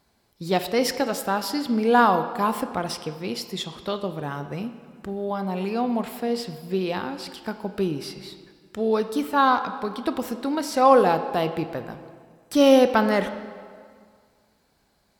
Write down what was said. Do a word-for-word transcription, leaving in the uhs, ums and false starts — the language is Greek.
Για αυτές τις καταστάσεις μιλάω κάθε Παρασκευή στις οκτώ το βράδυ, που αναλύω μορφές βίας και κακοποίησης, που εκεί, θα, που εκεί τοποθετούμε σε όλα τα επίπεδα. Και επανέρχομαι.